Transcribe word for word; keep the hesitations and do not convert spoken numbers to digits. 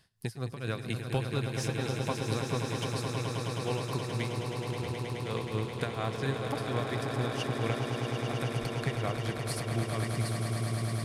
Nechcem to povedať, ale ich posledných sedem zápasov základných časov bolo ako keby tá á cé, posledná tridsať minútová porážka a tak keď hrali, že proste búchali tých